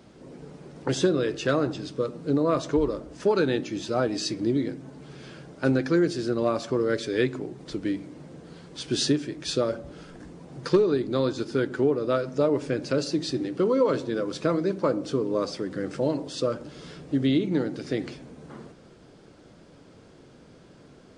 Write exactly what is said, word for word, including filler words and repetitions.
We certainly had challenges, but in the last quarter, fourteen entries to eight is significant. And the clearances in the last quarter were actually equal, to be specific. So clearly acknowledge the third quarter. They, they were fantastic, Sydney. But we always knew that was coming. They've played in two of the last three grand finals. So you'd be ignorant to think